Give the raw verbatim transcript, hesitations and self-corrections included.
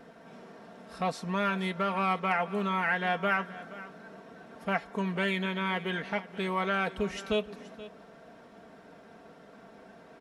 خصمان بغى بعضنا على بعض فاحكم بيننا بالحق ولا تشطط